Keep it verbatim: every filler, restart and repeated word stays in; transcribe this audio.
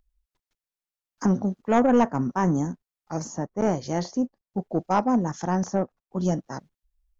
En concloure la campanya, el Setè Exèrcit ocupava la França Oriental.